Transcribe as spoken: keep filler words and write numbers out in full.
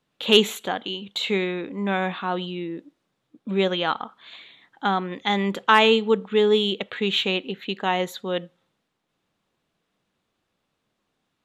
case study to know how you really are. Um, and I would really appreciate if you guys would